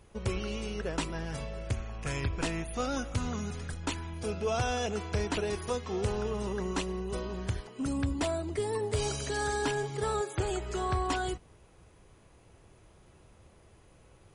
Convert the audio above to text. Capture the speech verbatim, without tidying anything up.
Iubirea te-ai prefăcut, tu doar te-ai prefăcut. Nu m-am gândit că într-o zi tu ai